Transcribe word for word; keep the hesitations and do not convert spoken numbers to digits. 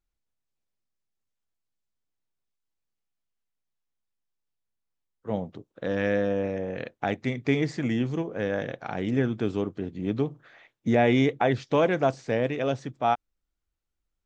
Pronto. É, Aí tem, tem esse livro, é, A Ilha do Tesouro Perdido, e aí a história da série ela se passa